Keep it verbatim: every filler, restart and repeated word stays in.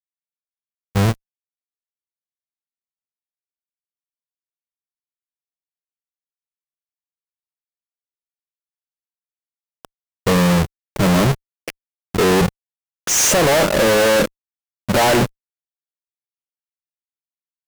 Sana e, ben